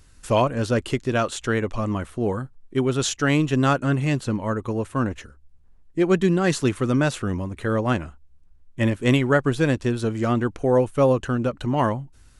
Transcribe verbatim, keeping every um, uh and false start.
Thought as I kicked it out straight upon my floor, it was a strange and not unhandsome article of furniture. It would do nicely for the mess room on the Carolina. And if any representatives of yonder poor old fellow turned up tomorrow,